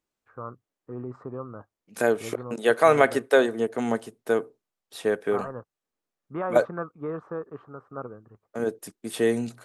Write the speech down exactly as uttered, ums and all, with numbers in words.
Şu an öyle hissediyorum da. Tabii şu Yazın an yakın ortasına kadar. vakitte yakın vakitte şey yapıyorum. Aynen. Bir ay Ben, içinde gelirse ışınlasınlar beni direkt. evet bir şeyin